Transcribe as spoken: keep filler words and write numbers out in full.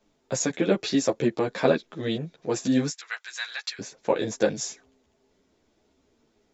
A circular piece of paper colored green was used to represent lettuce, for instance.